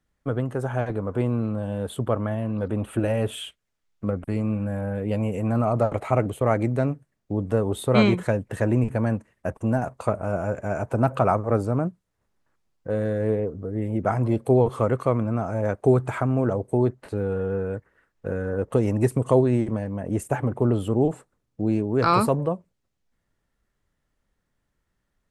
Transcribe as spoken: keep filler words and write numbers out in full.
ما بين كذا حاجة، ما بين آه، سوبرمان، ما بين فلاش، ما بين آه، يعني ان انا اقدر اتحرك بسرعة جدا، والد- والسرعة دي امم. تخل- تخليني كمان اتنقل اتنقل عبر الزمن. آه، يبقى عندي قوة خارقة من ان انا آه، قوة تحمل او قوة آه، آه، ق- يعني جسمي قوي ما- ما يستحمل كل الظروف وي- اه. ويتصدى.